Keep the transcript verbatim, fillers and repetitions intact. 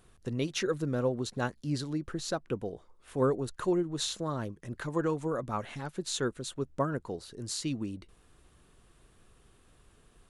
The nature of the metal was not easily perceptible, for it was coated with slime and covered over about half its surface with barnacles and seaweed.